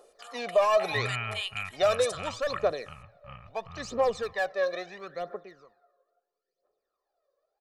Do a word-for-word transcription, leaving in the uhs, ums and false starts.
इबाद ले यानी गुस्ल करे। बपतिस्मा उसे कहते हैं अंग्रेजी में बैप्टिज्म।